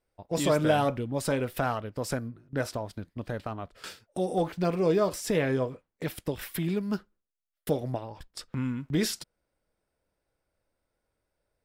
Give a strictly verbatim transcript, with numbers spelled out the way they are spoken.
Och så Just en det. lärdom och så är det färdigt och sen nästa avsnitt något helt annat. Och, och när du då gör serier efter filmformat, mm. visst,